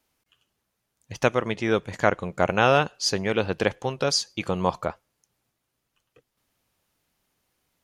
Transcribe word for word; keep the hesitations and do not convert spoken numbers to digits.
Está permitido pescar con carnada, señuelos de tres puntas y con mosca.